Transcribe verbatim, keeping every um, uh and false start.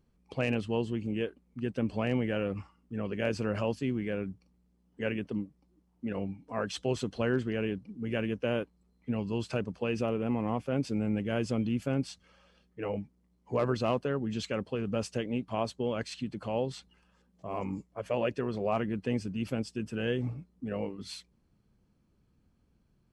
playing as well as we can get get them playing. We got to, you know, the guys that are healthy, we got to we got to get them, you know, our explosive players. We got to we got to get that, you know, those type of plays out of them on offense, and then the guys on defense, you know, whoever's out there, we just got to play the best technique possible, execute the calls. Um, I felt like there was a lot of good things the defense did today. You know, it was